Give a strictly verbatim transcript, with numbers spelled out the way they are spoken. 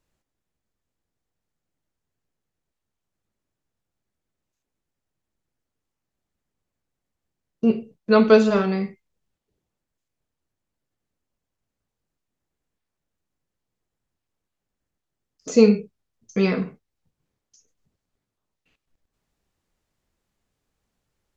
N- Não para já, né? Sim. Yeah.